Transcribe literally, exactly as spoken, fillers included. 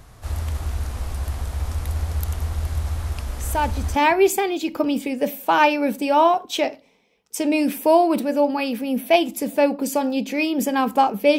Sagittarius energy coming through the fire of the Archer. To move forward with unwavering faith, to focus on your dreams and have that vision.